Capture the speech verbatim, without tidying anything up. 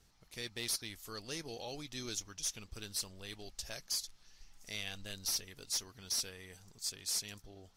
Okay, basically for a label, all we do is we're just going to put in some label text and then save it. So we're going to say, let's say sample